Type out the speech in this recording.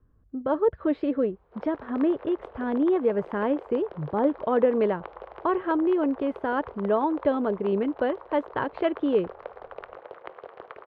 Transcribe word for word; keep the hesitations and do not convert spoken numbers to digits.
बहुत खुशी हुई जब हमें एक स्थानीय व्यवसाय से बल्क ऑर्डर मिला और हमने उनके साथ लॉन्ग टर्म एग्रीमेंट पर हस्ताक्षर किए।